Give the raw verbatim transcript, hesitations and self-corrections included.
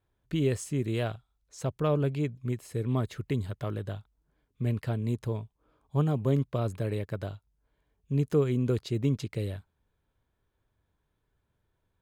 P S C ᱨᱮᱭᱟᱜ ᱥᱟᱯᱲᱟᱣ ᱞᱟᱹᱜᱤᱫ ᱢᱤᱫ ᱥᱮᱨᱢᱟ ᱪᱷᱩᱴᱤᱧ ᱦᱟᱛᱟᱣ ᱞᱮᱫᱟ, ᱢᱮᱱᱠᱷᱟᱱ ᱱᱤᱛᱦᱚᱸ ᱚᱱᱟ ᱵᱟᱹᱧ ᱯᱟᱥ ᱫᱟᱲᱮ ᱟᱠᱟᱫᱟ ᱾ ᱱᱤᱛᱚᱜ ᱤᱧ ᱫᱚ ᱪᱮᱫᱤᱧ ᱪᱮᱠᱟᱭᱟ ?